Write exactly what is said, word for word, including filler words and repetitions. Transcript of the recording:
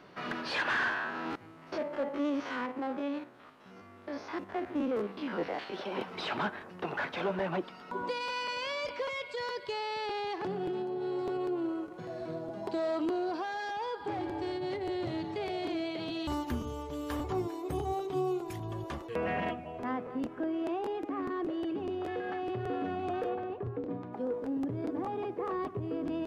जब पति साथ न दे तो संपत्ति की हो जाती है। क्षमा, तुम घर चलो, मैं वहीं। देख चुके हूँ तो मोहब्बत तेरी। साथी कोई ऐसा मिले जो उम्र भर साथ दे।